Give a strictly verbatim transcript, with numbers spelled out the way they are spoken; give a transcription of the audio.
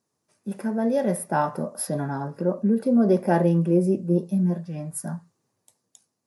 Il Cavaliere è stato, se non altro, l'ultimo dei carri inglesi di emergenza.